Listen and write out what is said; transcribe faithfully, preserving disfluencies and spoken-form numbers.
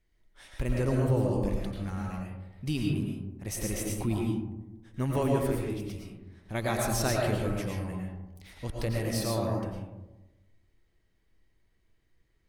Prenderò un volo per tornare. Dimmi, resteresti qui? Non voglio ferirti. Ragazza, sai che ho ragione. Ottenere soldi.